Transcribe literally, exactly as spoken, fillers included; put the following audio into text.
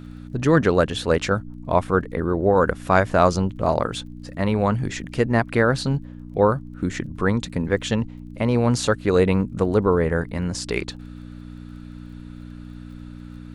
The Georgia legislature offered a reward of five thousand dollars to anyone who should kidnap Garrison or who should bring to conviction anyone circulating the Liberator in the state.